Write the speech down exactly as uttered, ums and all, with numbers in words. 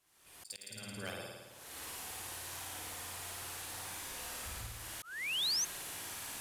Take an umbrella.